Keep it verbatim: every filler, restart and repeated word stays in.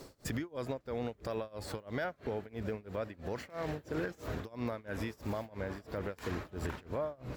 Sibiu, azi noaptea unu opta la sora mea, au venit de undeva din Borșa, am înțeles. Doamna mi-a zis, mama mi-a zis că ar vrea să lucreze ceva,